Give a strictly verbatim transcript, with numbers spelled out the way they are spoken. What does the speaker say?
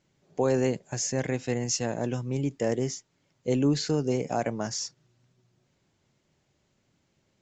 Puede hacer referencia a los militares, el uso de armas.